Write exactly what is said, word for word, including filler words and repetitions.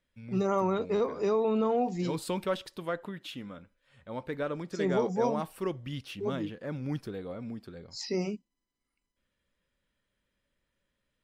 Muito não, eu, bom, eu, eu não ouvi. É um som que eu acho que tu vai curtir, mano. É uma pegada muito Sim, legal. Vou, vou... É um afrobeat, manja. É muito legal, é muito legal. Sim.